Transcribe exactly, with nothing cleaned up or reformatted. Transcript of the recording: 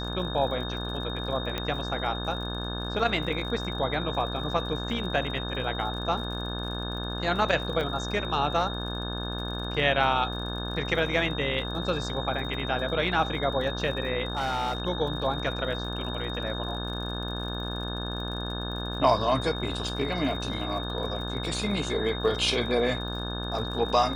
insistito un po', poi a un certo punto ho detto vabbè, mettiamo sta carta. Solamente che questi qua che hanno fatto, hanno fatto finta di mettere la carta e hanno aperto poi una schermata che era... Perché praticamente, non so se si può fare anche in Italia, però in Africa puoi accedere al tuo conto anche attraverso il tuo numero di telefono. No, non ho capito, spiegami un attimo una cosa. Che significa che puoi accedere al tuo banco,